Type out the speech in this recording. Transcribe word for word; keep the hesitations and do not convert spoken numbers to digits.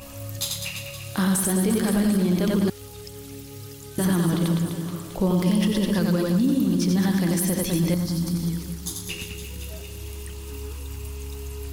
ahasandika bali nyenda zamuriro konka enjura kagwa nyingi n'aha kanisa tinda